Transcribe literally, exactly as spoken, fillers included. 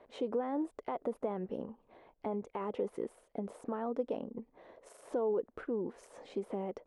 She glanced at the stamping and addresses and smiled again. "So it proves," she said,